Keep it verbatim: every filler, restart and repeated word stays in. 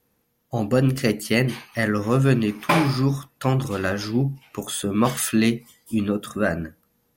En bonne chrétienne, elle revenait toujours tendre la joue pour se morfler une autre vanne.